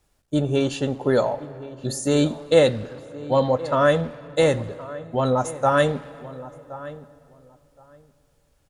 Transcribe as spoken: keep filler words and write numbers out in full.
In Haitian Creole, you say Ed. One more time, Ed. One last time,